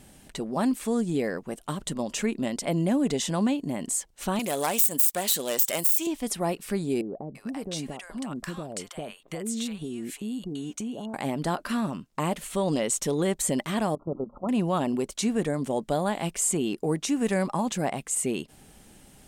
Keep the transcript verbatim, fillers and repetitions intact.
to one full year with optimal treatment and no additional maintenance. Find a licensed specialist and see if it's right for you at Juvederm dot com today. That's J U V E D R M dot com. Add fullness to lips in adults over twenty-one with Juvederm Volbella X C or Juvederm Ultra X C.